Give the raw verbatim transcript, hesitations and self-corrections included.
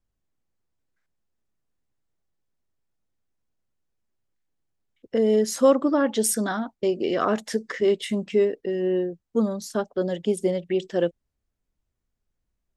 E, sorgularcasına e, artık e, çünkü e, bunun saklanır gizlenir bir tarafı